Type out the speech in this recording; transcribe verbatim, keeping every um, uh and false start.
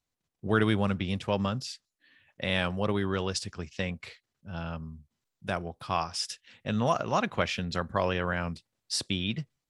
where do we want to be in twelve months? And what do we realistically think um, that will cost? And a lot, a lot of questions are probably around speed.